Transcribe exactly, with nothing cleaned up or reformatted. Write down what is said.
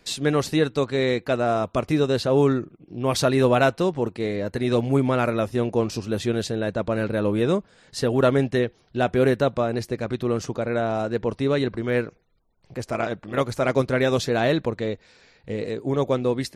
Es menos cierto que cada partido de Saúl no ha salido barato porque ha tenido muy mala relación con sus lesiones en la etapa en el Real Oviedo. Seguramente la peor etapa en este capítulo en su carrera deportiva, y el primer que estará, el primero que estará contrariado será él, porque eh, uno cuando viste